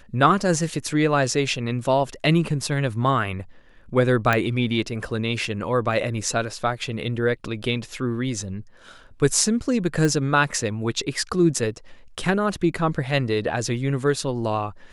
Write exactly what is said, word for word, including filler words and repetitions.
not as if its realization involved any concern of mine, whether by immediate inclination or by any satisfaction indirectly gained through reason, but simply because a maxim which excludes it cannot be comprehended as a universal law